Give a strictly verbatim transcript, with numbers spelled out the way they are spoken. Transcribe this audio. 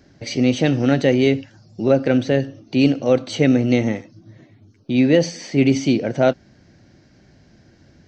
Vaccination होना चाहिए वह क्रमशः तीन और छः महीने हैं। यूएस सीडीसी अर्थात